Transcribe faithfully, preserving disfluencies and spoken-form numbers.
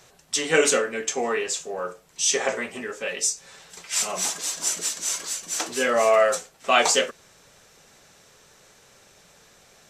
Geos are notorious for shattering in your face. Um, there are five separate